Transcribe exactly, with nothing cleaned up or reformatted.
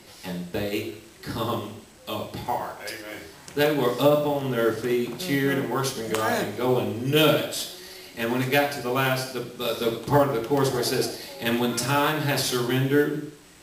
and they come apart. Amen. They were up on their feet, cheering and worshiping God and going nuts. And when it got to the last, the, the, the part of the chorus where it says, and when time has surrendered